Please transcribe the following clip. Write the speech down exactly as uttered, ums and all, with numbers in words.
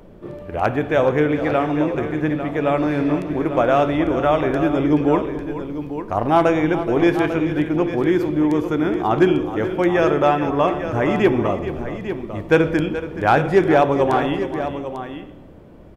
രാജ്യത്തെ അവഹേളിക്കലാണെന്നും തെറ്റിദ്ധരിപ്പിക്കലാണ് എന്നും ഒരു പരാതിയിൽ ഒരാൾ എഴുതി നൽകുമ്പോൾ കർണാടകയിലെ പോലീസ് സ്റ്റേഷനിൽ ഇരിക്കുന്ന പോലീസ് ഉദ്യോഗസ്ഥന് അതിൽ എഫ് ഐ ആർ ഇടാനുള്ള ധൈര്യമുണ്ടാകും. ഇത്തരത്തിൽ രാജ്യവ്യാപകമായി